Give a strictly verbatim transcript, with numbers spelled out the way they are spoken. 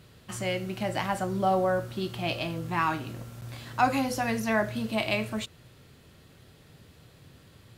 acid because it has a lower P K A value. Okay, so is there a P K A for